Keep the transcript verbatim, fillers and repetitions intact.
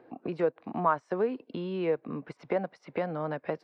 идет массовый, и постепенно-постепенно он опять